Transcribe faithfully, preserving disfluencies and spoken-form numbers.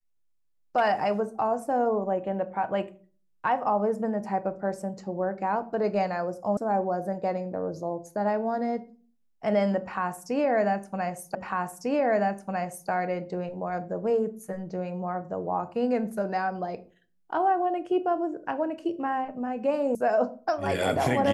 But I was also like in the pro like I've always been the type of person to work out, but again, I was also I wasn't getting the results that I wanted. And in the past year, that's when I the past year, that's when I started doing more of the weights and doing more of the walking. And so now I'm like, oh, I want to keep up with I want to keep my my game. So I'm like, yeah, I don't want to